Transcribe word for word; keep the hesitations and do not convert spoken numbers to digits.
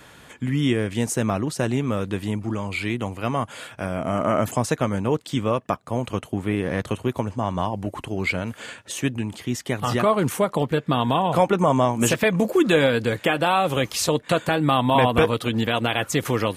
Lui euh, vient de Saint-Malo, Salim euh, devient boulanger, donc vraiment euh, un, un Français comme un autre qui va par contre retrouver, être retrouvé complètement mort, beaucoup trop jeune, suite d'une crise cardiaque. Encore une fois complètement mort. Complètement mort. Mais Ça je... fait beaucoup de, de cadavres qui sont totalement morts Mais dans pe... votre univers narratif aujourd'hui.